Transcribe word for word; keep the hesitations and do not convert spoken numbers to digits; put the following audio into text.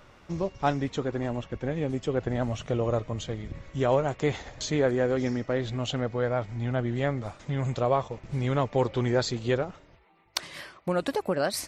Han dicho que teníamos que tener y han dicho que teníamos que lograr conseguir. ¿Y ahora qué? Sí, a día de hoy en mi país no se me puede dar ni una vivienda, ni un trabajo, ni una oportunidad siquiera. Bueno, ¿tú te acuerdas